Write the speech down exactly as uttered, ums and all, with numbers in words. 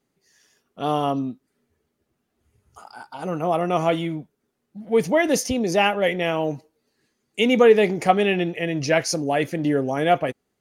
Um, I, I don't know. I don't know how you, with where this team is at right now, anybody that can come in and, and inject some life into your lineup, I